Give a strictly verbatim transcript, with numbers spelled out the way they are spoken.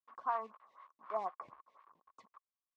card deck to